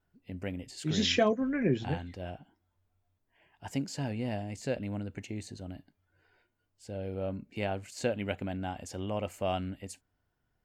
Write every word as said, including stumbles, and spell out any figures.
in bringing it to screen. He's a showrunner, isn't and, he? And uh, I think so. Yeah, he's certainly one of the producers on it. So um, yeah, I certainly recommend that. It's a lot of fun. It's